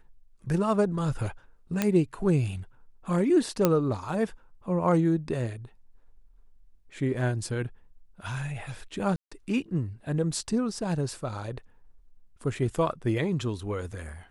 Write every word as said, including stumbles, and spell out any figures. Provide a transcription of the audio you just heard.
Beloved mother, Lady Queen, are you still alive, or are you dead?" She answered, "I have just eaten, and am still satisfied," for she thought the angels were there.